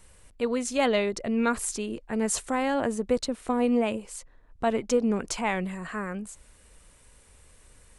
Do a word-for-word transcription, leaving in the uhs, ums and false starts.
It was yellowed and musty and as frail as a bit of fine lace, but it did not tear in her hands.